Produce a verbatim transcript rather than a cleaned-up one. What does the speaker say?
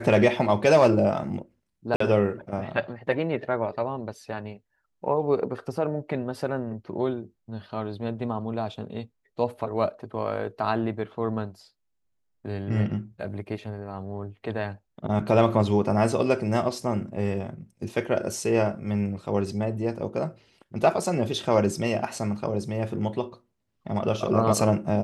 تراجعهم او كده ولا م- لا مح- تقدر آه، محت- محتاجين يتراجعوا طبعا، بس يعني هو ب- باختصار ممكن مثلا تقول ان الخوارزميات دي معمولة عشان ايه؟ توفر وقت، تو- تعلي بيرفورمانس م- م. للابليكيشن اللي معمول كده يعني. آه، كلامك مظبوط. انا عايز اقول لك انها اصلا آه، الفكره الاساسيه من الخوارزميات ديت او كده. انت عارف اصلا ان مفيش خوارزميه احسن من خوارزميه في المطلق. يعني ما اقدرش اه اقول لك اه مثلا